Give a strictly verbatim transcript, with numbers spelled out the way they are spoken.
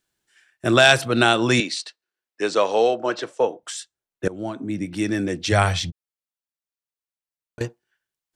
And last but not least, there's a whole bunch of folks that want me to get into Josh